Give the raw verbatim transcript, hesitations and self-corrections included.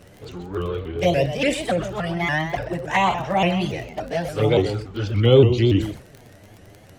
That's really good. An additional twenty-nine without draining it. That's okay, there's no G.